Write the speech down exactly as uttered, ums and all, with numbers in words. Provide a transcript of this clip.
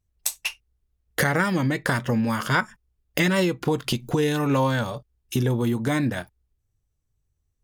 Karama me kato mwaka en aye pod kikwero loyo I lobo Uganda.